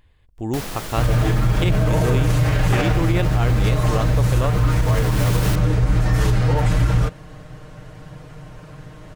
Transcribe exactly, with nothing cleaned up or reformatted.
পুৰুষ শাখাত শেষ বিজয়ী টেৰিটৰিয়েল আৰ্মীয়ে চূড়ান্ত খেলত